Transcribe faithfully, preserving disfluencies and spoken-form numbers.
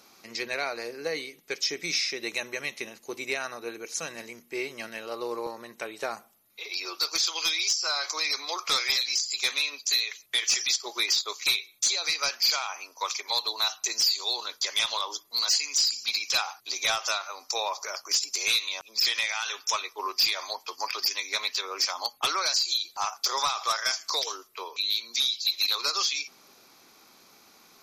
In generale, lei percepisce dei cambiamenti nel quotidiano delle persone, nell'impegno, nella loro mentalità? Io da questo punto di vista, come dire, molto realisticamente percepisco questo, che chi aveva già in qualche modo un'attenzione, chiamiamola una sensibilità legata un po' a questi temi, in generale un po' all'ecologia, molto, molto genericamente lo diciamo, allora sì, ha trovato, ha raccolto gli inviti di Laudato Si